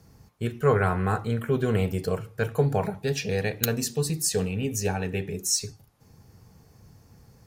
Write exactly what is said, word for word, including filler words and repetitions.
Il programma include un editor per comporre a piacere la disposizione iniziale dei pezzi.